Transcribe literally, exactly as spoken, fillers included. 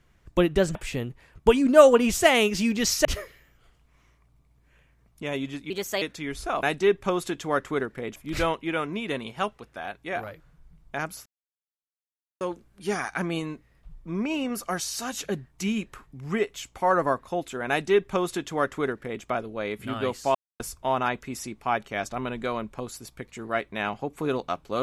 but it doesn't option. But you know what he's saying, so you just say. Yeah, you just you, you just say it to yourself. I did post it to our Twitter page. You don't you don't need any help with that. Yeah, right. Absolutely. So yeah, I mean, memes are such a deep, rich part of our culture, and I did post it to our Twitter page. By the way, if you nice. go follow us on I P C Podcast, I'm going to go and post this picture right now. Hopefully, it'll upload.